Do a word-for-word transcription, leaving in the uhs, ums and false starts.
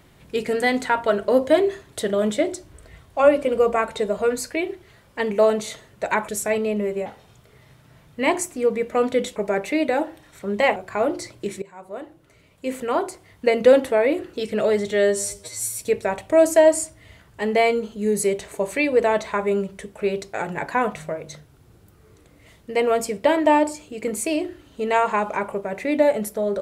You can then tap on open to launch it, or you can go back to the home screen and launch the app to sign in with you. Next, you'll be prompted to Acrobat Reader from their account if you have one. If not, then don't worry, you can always just skip that process and then use it for free without having to create an account for it. And then once you've done that, you can see you now have Acrobat Reader installed